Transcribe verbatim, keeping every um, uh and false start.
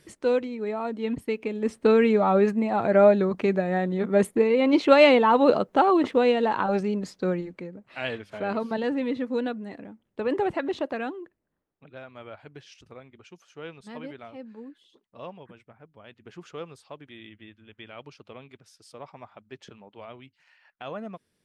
ستوري ويقعد يمسك الستوري وعاوزني اقرا له كده يعني، بس يعني شوية يلعبوا يقطعوا وشوية لا عاوزين ستوري وكده. عارف فهم عارف. لازم يشوفونا بنقرا. طب انت بتحب الشطرنج؟ لا ما بحبش الشطرنج، بشوف شويه من ما اصحابي بيلعبوا. بتحبوش؟ اه ما مش بحبه عادي، بشوف شويه من اصحابي بي... بي... اللي بيلعبوا شطرنج، بس الصراحه ما حبيتش الموضوع قوي، او انا ما